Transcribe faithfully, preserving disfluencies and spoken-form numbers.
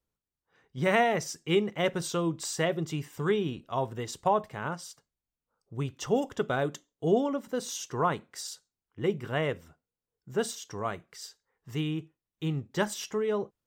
Yes, in episode seventy-three of this podcast, we talked about all of the strikes, les grèves, the strikes, the industrial